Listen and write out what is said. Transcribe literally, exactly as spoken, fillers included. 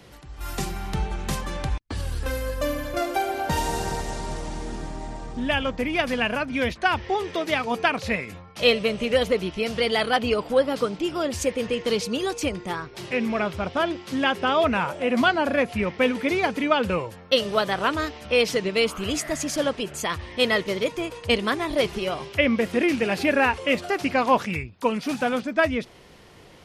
La lotería de la radio está a punto de agotarse. El veintidós de diciembre la radio juega contigo el setenta y tres mil ochenta. En Morazzarzal, La Tahona, Hermana Recio, Peluquería Tribaldo. En Guadarrama, S D B Estilistas y Solo Pizza. En Alpedrete, Hermana Recio. En Becerril de la Sierra, Estética Goji. Consulta los detalles.